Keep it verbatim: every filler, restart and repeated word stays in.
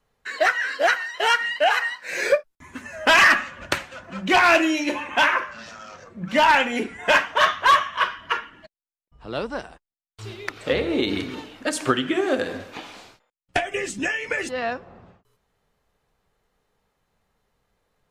Got him! Got him! Hello there. Hey, that's pretty good. And his name is... Yeah.